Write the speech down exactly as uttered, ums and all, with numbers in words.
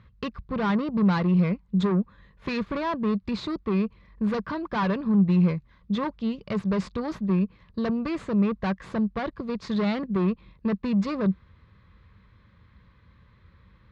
ਇੱਕ ਪੁਰਾਣੀ ਬਿਮਾਰੀ ਹੈ ਜੋ ਫੇਫੜਿਆਂ ਦੇ ਟਿਸ਼ੂ 'ਤੇ ਜ਼ਖ਼ਮ ਕਾਰਨ ਹੁੰਦੀ ਹੈ, ਜੋ ਕਿ ਐਸਬੈਸਟੋਸ ਦੇ ਲੰਬੇ ਸਮੇਂ ਤੱਕ ਸੰਪਰਕ ਵਿੱਚ ਰਹਿਣ ਦੇ ਨਤੀਜੇ ਵਜੋਂ